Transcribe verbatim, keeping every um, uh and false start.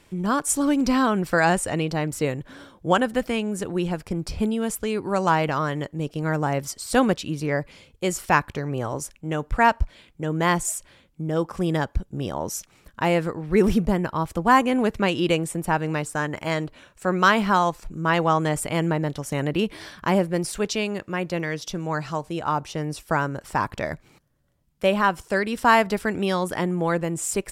not slowing down for us anytime soon. One of the things we have continuously relied on making our lives so much easier is Factor meals. No prep, no mess, no cleanup meals. I have really been off the wagon with my eating since having my son, and for my health, my wellness, and my mental sanity, I have been switching my dinners to more healthy options from Factor. They have thirty-five different meals and more than six